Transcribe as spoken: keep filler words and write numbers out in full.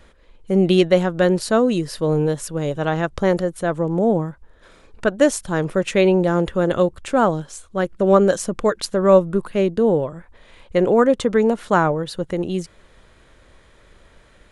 Indeed, they have been so useful in this way that I have planted several more, but this time for training down to an oak trellis, like the one that supports the row of bouquet d'or, in order to bring the flowers within easy.